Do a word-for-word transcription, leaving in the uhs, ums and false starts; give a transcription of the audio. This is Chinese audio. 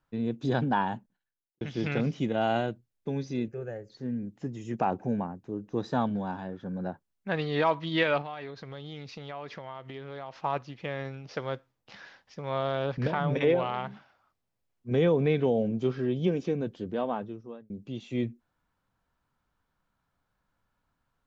也比较难，就是整体的东西都得是你自己去把控嘛，做做项目啊还是什么的。那你要毕业的话，有什么硬性要求吗？比如说要发几篇什么什么没刊没有物啊？没有那种就是硬性的指标吧，就是说你必须